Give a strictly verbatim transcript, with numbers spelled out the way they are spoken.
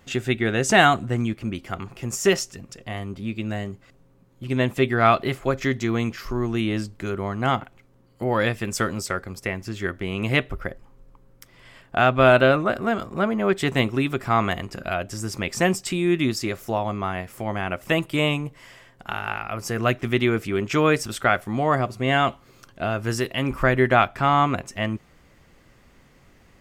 Once you figure this out, then you can become consistent, and you can then you can then figure out if what you're doing truly is good or not, or if in certain circumstances you're being a hypocrite. Uh, but uh, let, let, let me know what you think. Leave a comment. Uh, does this make sense to you? Do you see a flaw in my format of thinking? Uh, I would say like the video if you enjoyed. Subscribe for more. Helps me out. Uh, visit n kreider dot com. That's N.